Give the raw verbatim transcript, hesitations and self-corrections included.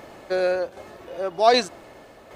uh, uh, boys